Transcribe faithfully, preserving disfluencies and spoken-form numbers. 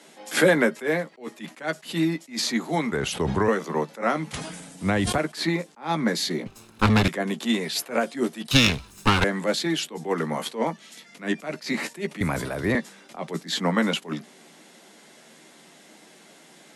Φαίνεται ότι κάποιοι εισηγούνται στον πρόεδρο Τραμπ να υπάρξει άμεση αμερικανική στρατιωτική παρέμβαση στον πόλεμο αυτό, να υπάρξει χτύπημα δηλαδή από τις Ηνωμένες Πολιτείες